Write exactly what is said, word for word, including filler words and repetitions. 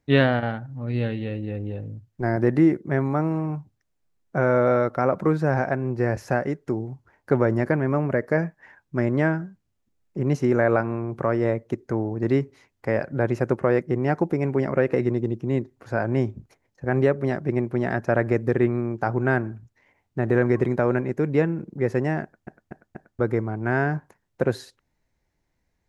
Ya, oh iya iya iya iya. Nah, jadi memang eh, kalau perusahaan jasa itu kebanyakan memang mereka mainnya ini sih lelang proyek gitu. Jadi kayak dari satu proyek ini aku pengen punya proyek kayak gini gini gini perusahaan nih. Misalkan dia punya pengen punya acara gathering tahunan. Nah, dalam gathering tahunan itu dia biasanya bagaimana terus